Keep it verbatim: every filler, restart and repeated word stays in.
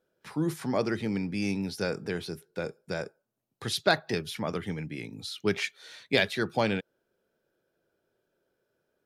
proof from other human beings that there's a that that perspectives from other human beings, which, yeah, to your point,